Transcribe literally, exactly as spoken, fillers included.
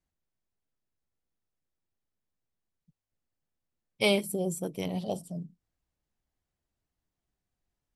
Eso, eso, tienes razón.